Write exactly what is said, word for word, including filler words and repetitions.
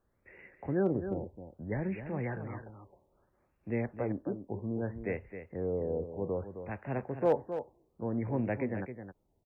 このようにですね、やる人はやるなと。で、やっぱり一歩踏み出して、えー、行動したからこそ、日本だけじゃなくて、